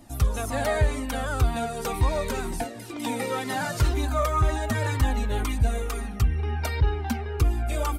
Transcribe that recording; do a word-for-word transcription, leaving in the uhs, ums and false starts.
Say no, lose a focus. You are not typical, you're not an ordinary girl. You are